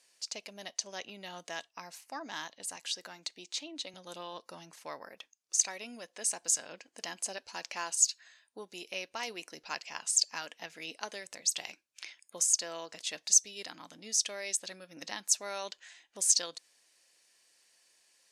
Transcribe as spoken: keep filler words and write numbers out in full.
to take a minute to let you know that our format is actually going to be changing a little going forward. Starting with this episode, the Dance Edit podcast will be a bi-weekly podcast out every other Thursday. We'll still get you up to speed on all the news stories that are moving the dance world. We'll still